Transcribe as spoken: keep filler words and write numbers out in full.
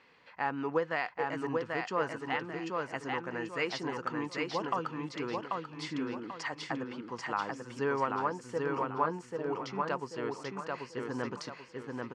Um, whether um, as an individual, as, as an individual, as, as an organisation, as a community, what are you doing what are you to doing touch other people's lives? Zero one one zero one one four two double zero six is the number to is the number.